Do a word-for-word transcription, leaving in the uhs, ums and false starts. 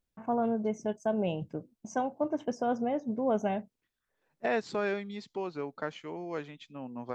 Falando desse orçamento, são quantas pessoas mesmo? Duas, né? É, só eu e minha esposa. O cachorro a gente não, não vai